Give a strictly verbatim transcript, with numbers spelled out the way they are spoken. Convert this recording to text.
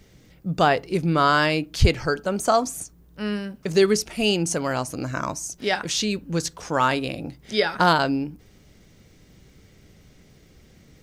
But if my kid hurt themselves, mm. if there was pain somewhere else in the house, yeah. if she was crying, yeah. um,